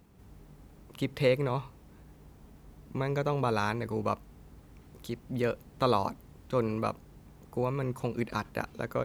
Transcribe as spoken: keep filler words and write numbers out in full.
คลิปเทคเนาะมันก็ต้องบาลานซ์แต่กูแบบคลิปเยอะตลอดจนแบบกูว่ามันคงอึดอัดอะแล้วก็